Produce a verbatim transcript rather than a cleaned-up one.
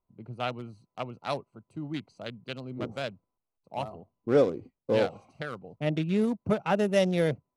because I was I was out for two weeks. I didn't leave my bed. It's awful. Wow. Really? Oh. Yeah, it was terrible. And do you put, other than your